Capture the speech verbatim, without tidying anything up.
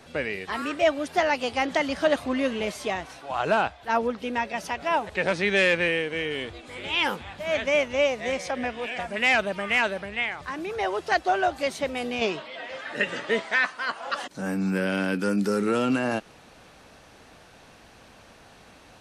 pedir? A mí me gusta la que canta el hijo de Julio Iglesias. ¿Cuál? La última que ha sacado. Que es así de... de, de... de meneo. De, de, de, de eso me gusta. De meneo, de meneo, de meneo. A mí me gusta todo lo que se menee. Anda, tontorrona.